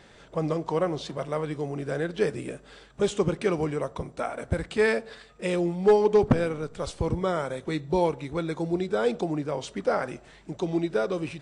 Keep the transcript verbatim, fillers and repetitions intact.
quando ancora non si parlava di comunità energetica. Questo perché lo voglio raccontare? Perché è un modo per trasformare quei borghi, quelle comunità in comunità ospitali, in comunità dove i